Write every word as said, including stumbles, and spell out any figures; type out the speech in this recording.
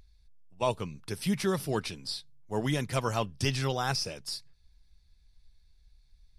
Welcome to Future of Fortunes, where we uncover how digital assets